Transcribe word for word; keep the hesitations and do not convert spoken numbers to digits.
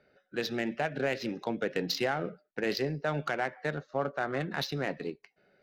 L'esmentat règim competencial presenta un caràcter fortament asimètric.